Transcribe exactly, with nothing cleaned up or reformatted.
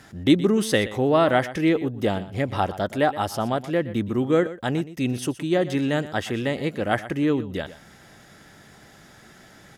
डिब्रू-सैखोवा राश्ट्रीय उद्यान हें भारतांतल्या आसामांतल्या डिब्रुगड आनी तिनसुकिया जिल्ह्यांत आशिल्लें एक राश्ट्रीय उद्यान.